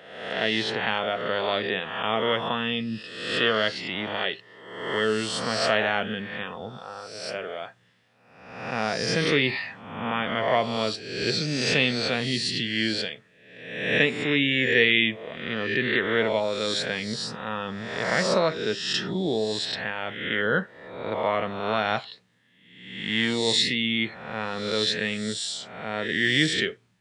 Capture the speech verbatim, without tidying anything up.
I used to have after I logged in. How do I find zero X D Lite? Where's my site admin panel, uh, et cetera. Uh, essentially, my, my problem was, this isn't the same as I'm used to using. Thankfully, they you know didn't get rid of all of those things. Um, if I select the Tools tab here, at the bottom left, you will see um, those things uh, that you're used to.